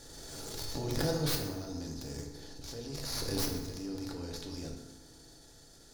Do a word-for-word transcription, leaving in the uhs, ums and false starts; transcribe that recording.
Publicado semanalmente, Félix es el periódico estudiante.